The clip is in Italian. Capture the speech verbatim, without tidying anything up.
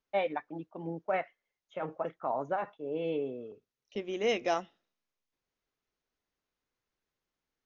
bella, quindi comunque c'è un qualcosa che Che vi lega.